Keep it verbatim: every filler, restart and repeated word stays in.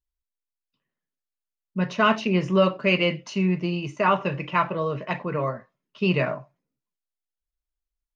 Machachi is located to the south of the capital of Ecuador, Quito.